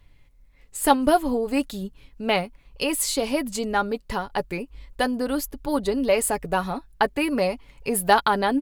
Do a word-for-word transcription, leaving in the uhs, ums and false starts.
ਸੰਭਵ ਹੋਵੇ ਕੀ ਮੈਂ ਇਸ ਸ਼ਹਿਦ ਜਿੰਨਾ ਮਿੱਠਾ ਅਤੇ ਤੰਦਰੁਸਤ ਭੋਜਨ ਲੈ ਸਕਦਾ ਹਾਂ ਅਤੇ ਮੈਂ ਇਸਦਾ ਆਨੰਦ